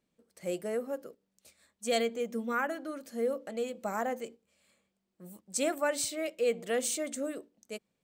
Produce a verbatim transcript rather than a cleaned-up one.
થઈ ગયો હતો. જ્યારે તે ધુમાડો દૂર થયો અને ભારતે જે વર્ષે એ દ્રશ્ય જોયું તે